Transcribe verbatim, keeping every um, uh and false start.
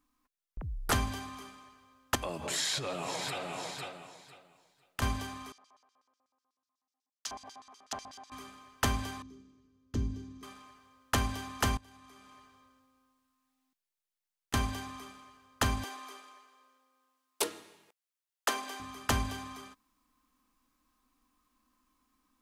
Upsound.